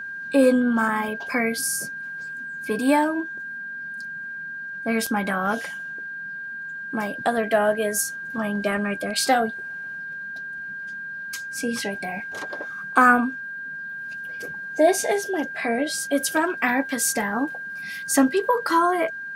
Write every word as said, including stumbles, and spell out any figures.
in my purse video. There's my dog. My other dog is laying down right there. Stowie. See, he's right there. Um, this is my purse. It's from Aeropostale. Some people call it